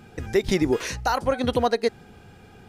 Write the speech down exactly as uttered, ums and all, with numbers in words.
দেখিয়ে দিব। তারপরে কিন্তু তোমাদেরকে